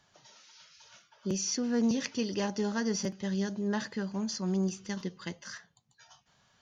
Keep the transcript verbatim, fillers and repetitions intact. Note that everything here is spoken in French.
Les souvenirs qu'il gardera de cette période marqueront son ministère de prêtre.